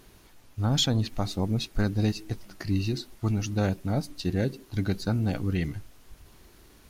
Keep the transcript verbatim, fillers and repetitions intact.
Наша неспособность преодолеть этот кризис вынуждает нас терять драгоценное время.